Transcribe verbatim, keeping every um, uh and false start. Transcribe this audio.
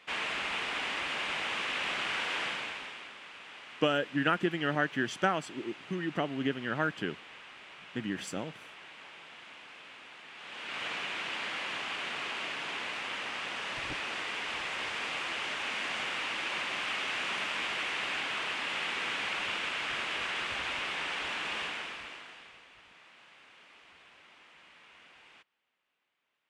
But you're not giving your heart to your spouse. Who are you probably giving your heart to? Maybe yourself?